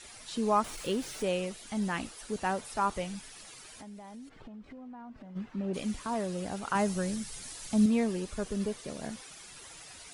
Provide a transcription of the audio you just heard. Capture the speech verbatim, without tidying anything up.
She walked eight days and nights without stopping, and then came to a mountain made entirely of ivory and nearly perpendicular.